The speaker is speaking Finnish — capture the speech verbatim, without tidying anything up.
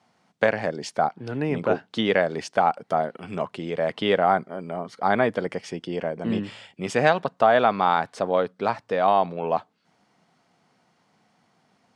perheellistä, no niin kuin kiireellistä, tai no kiire, kiire, no, aina itselle keksii kiireitä, mm. niin, niin se helpottaa elämää, että sä voit lähteä aamulla